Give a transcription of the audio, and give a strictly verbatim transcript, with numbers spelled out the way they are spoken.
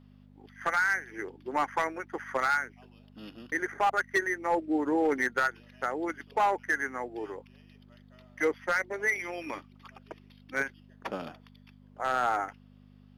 frágil, de uma forma muito frágil. Uhum. Ele fala que ele inaugurou unidade de saúde. Qual que ele inaugurou? Que eu saiba, nenhuma, né? Tá. Ah,